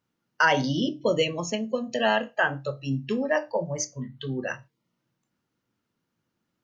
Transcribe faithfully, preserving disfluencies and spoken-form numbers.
Allí podemos encontrar tanto pintura como escultura.